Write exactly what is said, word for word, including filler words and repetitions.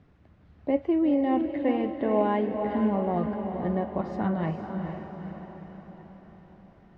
Beth yw un o'r credoau canolog yn y Gwasanaeth?